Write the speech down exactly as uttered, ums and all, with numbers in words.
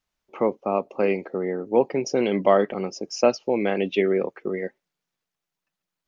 Profile playing career, Wilkinson embarked on a successful managerial career.